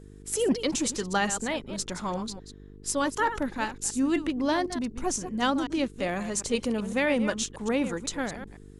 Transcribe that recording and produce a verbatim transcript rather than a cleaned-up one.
Seemed interested last night, Mister Holmes, so I thought perhaps you would be glad to be present now that the affair has taken a very much graver turn.